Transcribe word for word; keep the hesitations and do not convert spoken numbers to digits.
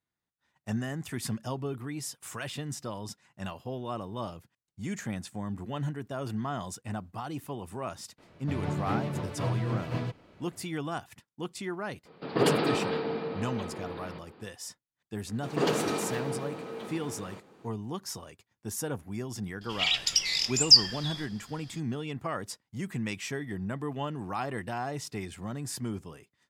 And then, through some elbow grease, fresh installs, and a whole lot of love, you transformed one hundred thousand miles and a body full of rust into a drive that's all your own. Look to your left. Look to your right. It's official. No one's got a ride like this. There's nothing else that sounds like, feels like, or looks like the set of wheels in your garage. With over one hundred twenty-two million parts, you can make sure your number one ride or die stays running smoothly.